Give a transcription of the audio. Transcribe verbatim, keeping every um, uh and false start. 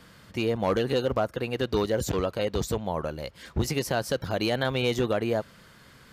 ये मॉडल की अगर बात करेंगे तो दो हज़ार सोलह का ये दोस्तों मॉडल है। उसी के साथ साथ हरियाणा में ये जो गाड़ी आप